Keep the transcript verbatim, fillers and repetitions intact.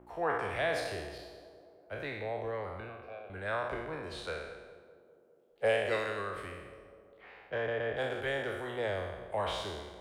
Of course, it has kids. I think Marlboro and Middletown win this thing. And Governor Murphy. And, and the Band of Renown are soon.